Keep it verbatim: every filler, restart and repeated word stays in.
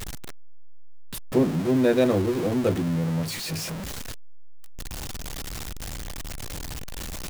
Bu, bu neden olur onu da bilmiyorum açıkçası.